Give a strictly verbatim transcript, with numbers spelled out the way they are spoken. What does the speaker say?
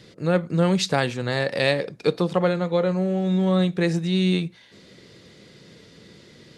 Não é, não é um estágio, né? É, eu tô trabalhando agora num- numa empresa de